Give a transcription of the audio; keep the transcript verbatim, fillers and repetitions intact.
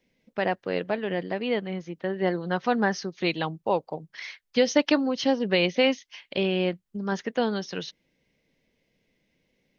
Para poder valorar la vida necesitas de alguna forma sufrirla un poco. Yo sé que muchas veces, eh, más que todo nuestros